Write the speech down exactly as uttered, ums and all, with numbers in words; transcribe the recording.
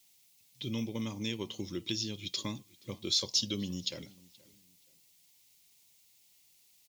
De nombreux Marnais retrouvent le plaisir du train lors de sorties dominicales.